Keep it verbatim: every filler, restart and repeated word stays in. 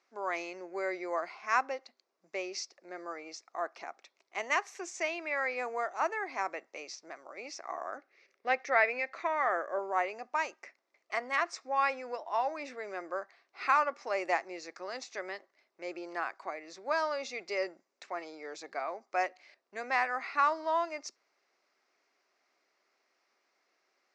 brain where your habit-based memories are kept. And that's the same area where other habit-based memories are, like driving a car or riding a bike. And that's why you will always remember how to play that musical instrument, maybe not quite as well as you did twenty years ago, but no matter how long it's